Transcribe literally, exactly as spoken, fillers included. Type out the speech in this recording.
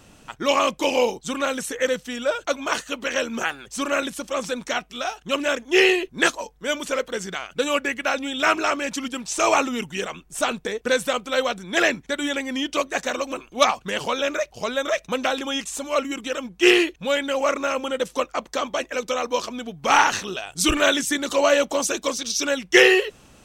Laurent Koro journaliste R F I la ak Marc Berelman journaliste France vingt-quatre la ñoom ñaar ñii ne ko mais monsieur le président dañoo dégg daal ñuy laam-laamee ci lu jëm ci sa wàllu wér gu yaram santé président Abdoulaye Wade ne leen te du yéen a ngi nii toog jàkkaarloog man waaw mais xool leen rek xool leen rek man daal li ma yëg ci sama wàllu wér gu yaram gii mooy ne war naa mën a def kon ab campagne électorale boo xam ne bu baax la journaliste yi ne ko waaye conseil constitutionnel gii